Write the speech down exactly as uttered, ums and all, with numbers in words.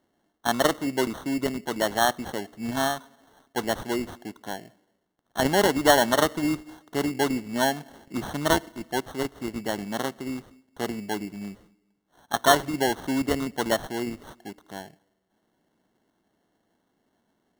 a mŕtvi boli súdení podľa zápisov v knihách, podľa svojich skutkov. Aj more vydalo mŕtvych, ktorí boli v ňom, i smrť, i podsvetie vydali mŕtvych, ktorí boli v nich. A každý bol súdený podľa svojich skutkov.